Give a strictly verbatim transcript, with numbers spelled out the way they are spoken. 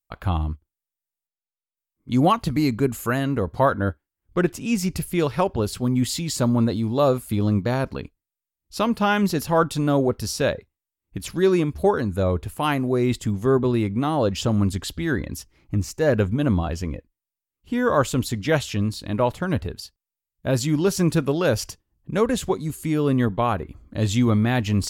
dot com. You want to be a good friend or partner, but it's easy to feel helpless when you see someone that you love feeling badly. Sometimes it's hard to know what to say. It's really important, though, to find ways to verbally acknowledge someone's experience instead of minimizing it. Here are some suggestions and alternatives. As you listen to the list, notice what you feel in your body as you imagine